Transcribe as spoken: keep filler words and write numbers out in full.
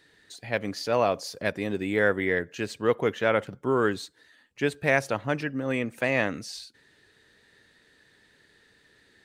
having sellouts at the end of the year every year. Just real quick, shout out to the Brewers. Just passed one hundred million fans